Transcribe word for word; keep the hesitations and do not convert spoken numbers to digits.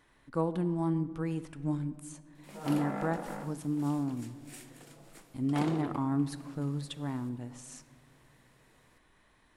Golden One breathed once, and their breath was a moan, and then their arms closed around us.